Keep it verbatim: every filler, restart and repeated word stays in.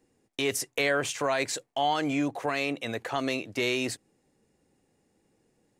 its airstrikes on Ukraine in the coming days.